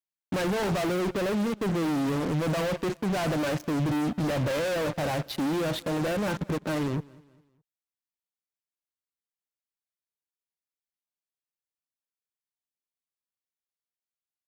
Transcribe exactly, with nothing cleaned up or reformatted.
Mas o valeu aí pelas dicas aí. Eu, eu vou dar uma pesquisada mais sobre Ilhabela, Paraty. Eu acho que é um lugar massa pra estar indo.